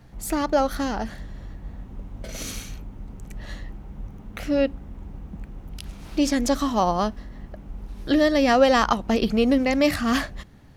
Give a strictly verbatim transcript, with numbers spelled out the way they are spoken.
ทราบแล้วค่ะคือดิฉันจะขอเลื่อนระยะเวลาออกไปอีกนิดนึงได้ไหมคะ